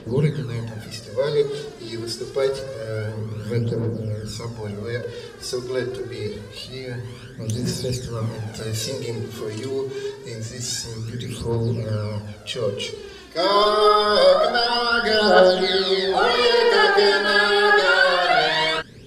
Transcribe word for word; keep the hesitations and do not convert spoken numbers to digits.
в городе на этом фестивале и выступать uh, в этом uh, соборе. We are so glad to be here on this festival and uh, singing for you in this uh, beautiful uh, church.